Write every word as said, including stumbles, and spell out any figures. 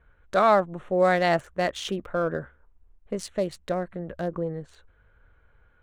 Starve before I'd ask that sheep herder. His face darkened to ugliness.